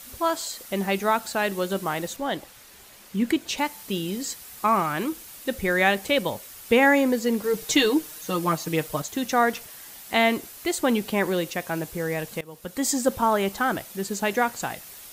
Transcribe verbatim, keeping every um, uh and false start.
plus, and hydroxide was a minus one. You could check these on the periodic table. Barium is in group two, so it wants to be a plus two charge. And this one you can't really check on the periodic table, but this is a polyatomic. This is hydroxide.